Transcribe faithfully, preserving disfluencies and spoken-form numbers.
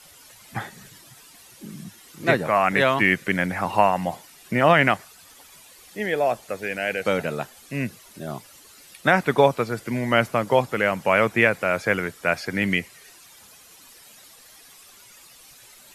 Kaanit-tyyppinen haamo. Niin aina nimilaatta siinä edessä. Pöydällä. Mm. Joo. Lähtökohtaisesti mun mielestä on kohteliaampaa jo tietää ja selvittää se nimi